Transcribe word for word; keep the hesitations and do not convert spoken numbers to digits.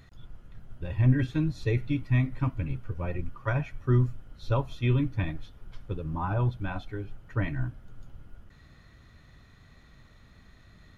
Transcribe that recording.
The Henderson Safety Tank Company provided crash-proof, self-sealing tanks for the Miles Masters trainer.